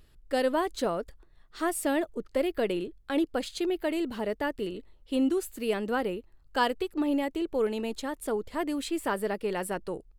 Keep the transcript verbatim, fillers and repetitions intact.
करवा चौथ हा सण उत्तरेकडील आणि पश्चिमेकडील भारतातील हिंदू स्त्रियांद्वारे कार्तिक महिन्यातील पौर्णिमेच्या चौथ्या दिवशी साजरा केला जातो.